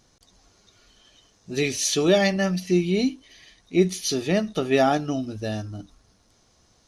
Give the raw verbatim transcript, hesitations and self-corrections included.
Deg teswiɛin am tiyi i d-tettbin ṭṭbiɛa n umdan.